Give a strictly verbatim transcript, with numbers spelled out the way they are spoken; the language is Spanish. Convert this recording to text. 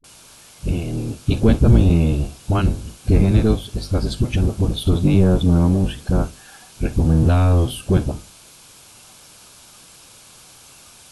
Eh, y cuéntame, Juan, ¿qué géneros estás escuchando por estos días? ¿Nueva música? ¿Recomendados? Cuéntame.